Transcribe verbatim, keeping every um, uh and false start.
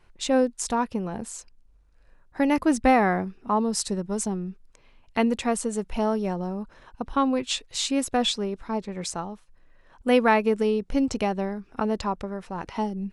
showed stockingless. Her neck was bare, almost to the bosom, and the tresses of pale yellow, upon which she especially prided herself, lay raggedly pinned together on the top of her flat head.